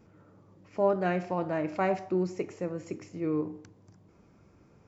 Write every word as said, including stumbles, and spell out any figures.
four nine four nine five two six seven six zero